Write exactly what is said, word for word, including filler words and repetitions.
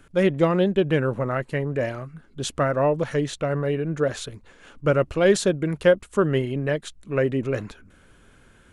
They had gone into dinner when I came down, despite all the haste I made in dressing, but a place had been kept for me next Lady Linton.